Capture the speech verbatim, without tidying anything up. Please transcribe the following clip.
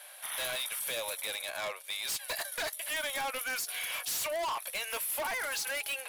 Then I need to fail at getting out of these. Getting out of this swamp! And the fire is making